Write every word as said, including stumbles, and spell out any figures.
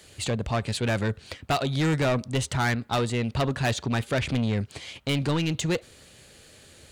you started the podcast, whatever. About a year ago this time, I was in public high school, my freshman year. And going into it,